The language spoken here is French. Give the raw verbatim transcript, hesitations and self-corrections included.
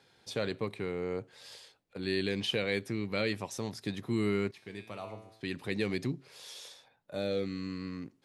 sûr, à l'époque, euh, les lunchers et tout, bah oui, forcément, parce que du coup, euh, tu connais pas l'argent pour se payer le premium et tout. Euh,